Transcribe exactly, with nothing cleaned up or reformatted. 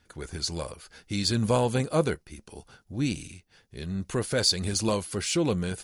with his love. He's involving other people, we, in professing his love for Shulamith,